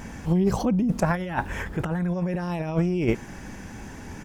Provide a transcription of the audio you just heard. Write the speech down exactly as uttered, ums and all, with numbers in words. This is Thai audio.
เฮ้ยโคตรดีใจอ่ะคือตอนแรกนึกว่าไม่ได้แล้วพี่